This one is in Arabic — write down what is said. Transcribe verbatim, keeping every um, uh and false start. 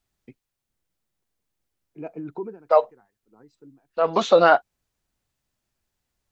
لا الكوميدي انا كده طب كده عارف، اللي عايز فيلم اكشن طب بص انا